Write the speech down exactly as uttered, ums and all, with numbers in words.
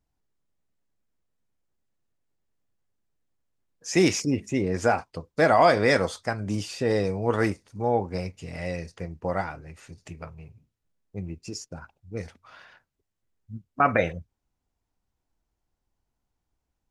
Sì, sì, sì, esatto, però è vero, scandisce un ritmo che, che è temporale effettivamente, quindi ci sta, è vero. Va bene.